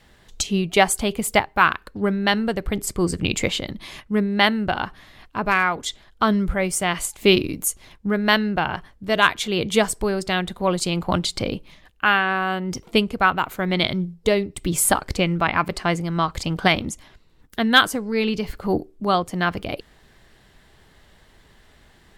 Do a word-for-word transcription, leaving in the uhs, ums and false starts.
to just take a step back, remember the principles of nutrition, remember about unprocessed foods, remember that actually it just boils down to quality and quantity, and think about that for a minute and don't be sucked in by advertising and marketing claims. And that's a really difficult world to navigate.